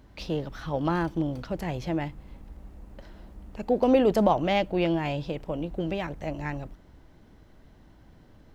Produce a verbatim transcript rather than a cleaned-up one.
โอเคกับเขามากมึงเข้าใจใช่ไหมแต่กูก็ไม่รู้จะบอกแม่กูยังไงเหตุผลที่กูไม่อยากแต่งงานกับ